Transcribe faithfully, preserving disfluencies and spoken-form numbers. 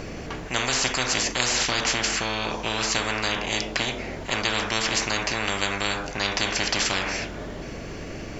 Number sequence is S five three four zero seven nine eight P and date of birth is nineteenth November nineteen fifty-five.